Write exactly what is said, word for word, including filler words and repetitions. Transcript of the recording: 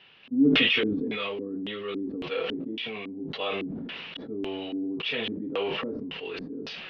new features in our new release of the application. We plan to change a bit our pricing policies